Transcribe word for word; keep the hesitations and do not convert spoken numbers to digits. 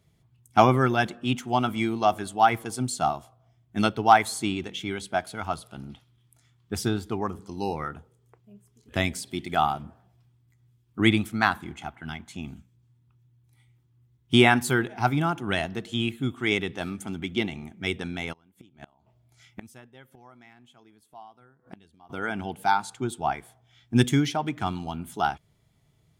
However, let each one of you love his wife as himself, and let the wife see that she respects her husband. This is the word of the Lord. Thanks be to God. A reading from Matthew chapter nineteen. He answered, "Have you not read that he who created them from the beginning made them male and female? And said, therefore, a man shall leave his father and his mother and hold fast to his wife, and the two shall become one flesh.